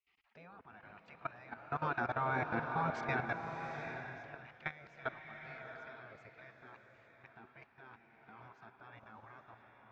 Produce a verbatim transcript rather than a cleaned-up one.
Para que los chicos le digan, no, la droga es la noche, la